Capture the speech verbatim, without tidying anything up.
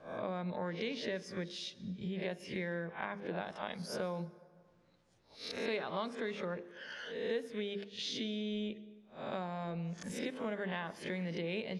um, or day shifts, which he gets here after that time. So, so yeah, long story short, this week she um, skipped one of her naps during the day and